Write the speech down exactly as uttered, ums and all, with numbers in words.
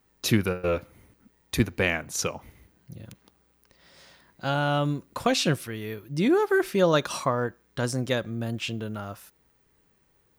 to the to the band. So yeah. Um, question for you: do you ever feel like Heart doesn't get mentioned enough